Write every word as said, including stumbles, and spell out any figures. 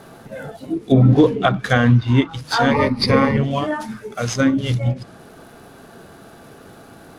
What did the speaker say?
ubwo akangiye icyanya cyanywa azanye